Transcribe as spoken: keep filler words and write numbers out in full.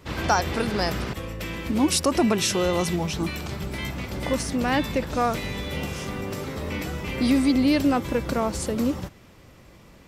Так, предмет. Ну, что-то большое, возможно. Косметика, ювелірна прикраса, ні?